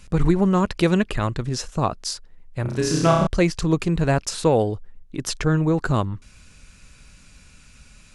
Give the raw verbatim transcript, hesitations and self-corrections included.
But we will not give an account of his thoughts, and this is not the place to look into that soul. Its turn will come.